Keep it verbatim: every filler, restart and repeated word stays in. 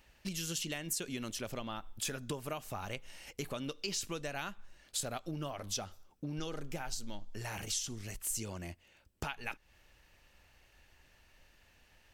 Religioso silenzio, io non ce la farò, ma ce la dovrò fare, e quando esploderà sarà un'orgia, un orgasmo, la risurrezione. Pa- la